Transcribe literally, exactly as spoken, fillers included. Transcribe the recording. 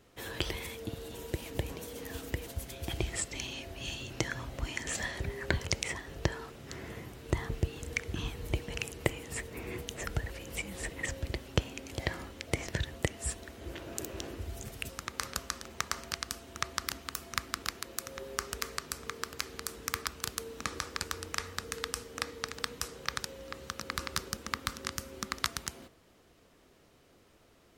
Hola y bienvenido. En este video voy a estar realizando tapping en diferentes superficies. Espero que lo disfrutes.